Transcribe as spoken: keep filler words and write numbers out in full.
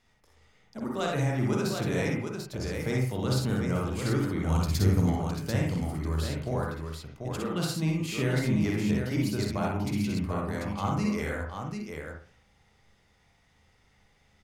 And we're glad to have you with us today. With us today, as a faithful listener of Know the Truth, we want to take a moment to thank you for your support. It's your listening, sharing, and giving that keeps this Bible teaching program on the air. On the air.